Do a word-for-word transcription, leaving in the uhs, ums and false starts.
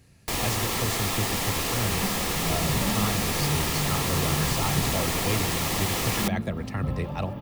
As we get closer to fifty fifty term, uh, time is, is not really on our side as far as waiting. We can push back that retirement date. I don't